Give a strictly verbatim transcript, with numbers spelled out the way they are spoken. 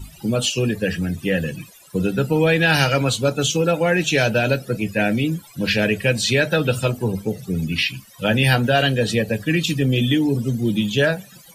حکومت سولې ته ژمنتیا لري، خو د ده په وینا هغه مثبته سوله غواړي چې عدالت پکې تامین، مشارکت زیات او د خلکو حقوق خوندي شي. غني همدارنګه زیاته کړې چې د ملي اردو بودیجه